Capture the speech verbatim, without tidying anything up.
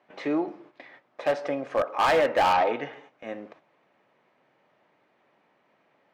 Two, testing for iodide in